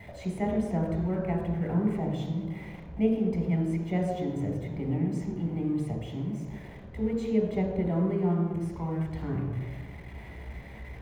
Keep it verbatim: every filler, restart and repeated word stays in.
She set herself to work after her own fashion, making to him suggestions as to dinners and evening receptions, to which he objected only on the score of time.